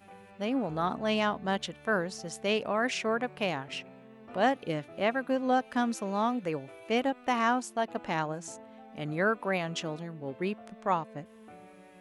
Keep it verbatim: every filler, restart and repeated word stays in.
They will not lay out much at first as they are short of cash, but if ever good luck comes along, they will fit up the house like a palace, and your grandchildren will reap the profit.